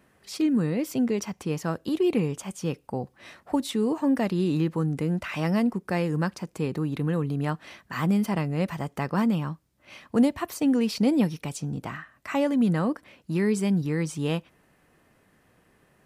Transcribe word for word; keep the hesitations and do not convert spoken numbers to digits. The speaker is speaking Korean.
실물 싱글 차트에서 일 위를 차지했고 호주, 헝가리, 일본 등 다양한 국가의 음악 차트에도 이름을 올리며 많은 사랑을 받았다고 하네요. 오늘 팝스 잉글리시는 여기까지입니다. 카일리 미노그, Years and Years의